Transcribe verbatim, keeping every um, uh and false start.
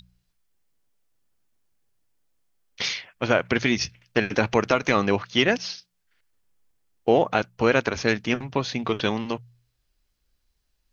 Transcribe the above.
O sea, ¿preferís teletransportarte a donde vos quieras o a- poder atrasar el tiempo cinco segundos?